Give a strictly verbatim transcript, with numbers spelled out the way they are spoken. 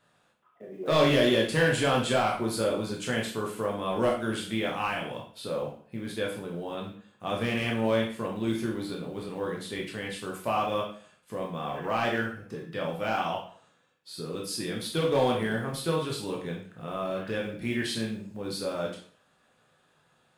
Oh yeah, yeah. Terrence Jean-Jacques was uh, was a transfer from uh, Rutgers via Iowa, so he was definitely one. Uh, Van Anrooy from Luther was an was an Oregon State transfer. Fava from uh, Rider to Del Val. So let's see. I'm still going here. I'm still just looking. Uh, Devin Peterson was uh,